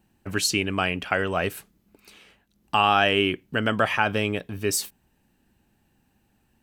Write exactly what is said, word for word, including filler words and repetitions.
ever seen in my entire life. I remember having this